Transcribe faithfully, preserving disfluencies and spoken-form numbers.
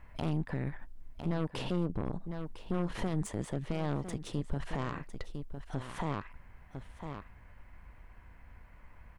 anchor, no cable, no fences avail to keep a fact, a fact, a fact.